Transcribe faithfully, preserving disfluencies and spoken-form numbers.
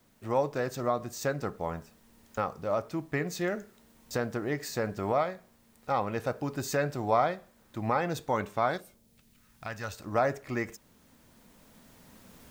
It rotates around its center point. Now there are two pins here, center X, center Y. Now, and if I put the center Y to minus zero point five, I just right clicked